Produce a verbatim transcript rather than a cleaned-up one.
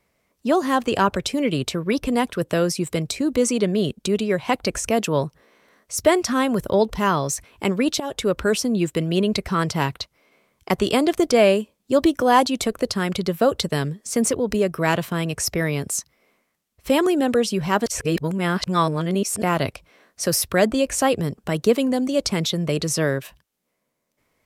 You'll have the opportunity to reconnect with those you've been too busy to meet due to your hectic schedule. Spend time with old pals and reach out to a person you've been meaning to contact. At the end of the day, you'll be glad you took the time to devote to them, since it will be a gratifying experience. Family members you haven't seen static, so spread the excitement by giving them the attention they deserve.